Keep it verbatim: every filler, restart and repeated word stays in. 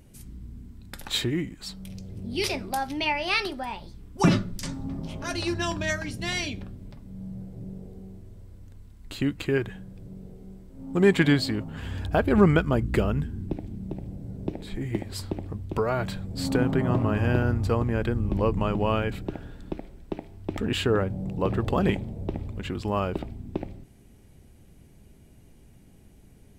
Jeez. You didn't love Mary anyway. Wait! How do you know Mary's name? Cute kid. Let me introduce you. Have you ever met my gun? Jeez. A brat. Stamping on my hand, telling me I didn't love my wife. Pretty sure I loved her plenty when she was alive.